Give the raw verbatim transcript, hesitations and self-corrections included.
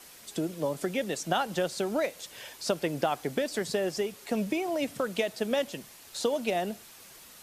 student loan forgiveness, not just the rich, something Doctor Bitzer says they conveniently forget to mention. So again,